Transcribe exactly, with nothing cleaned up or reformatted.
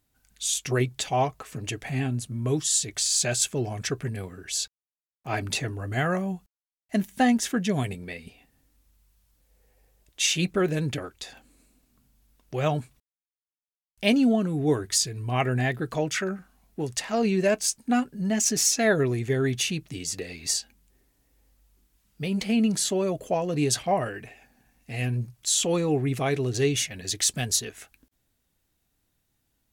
Straight talk from Japan's most successful entrepreneurs. I'm Tim Romero, and thanks for joining me. Cheaper than dirt. Well, anyone who works in modern agriculture will tell you that's not necessarily very cheap these days. Maintaining soil quality is hard, and soil revitalization is expensive.